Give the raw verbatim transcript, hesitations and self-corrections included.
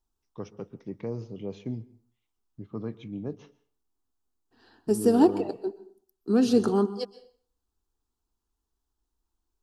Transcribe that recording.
Je coche pas toutes les cases, je l'assume. Il faudrait que je m'y mette. Et c'est Mais vrai que euh, moi, j'ai vas-y. grandi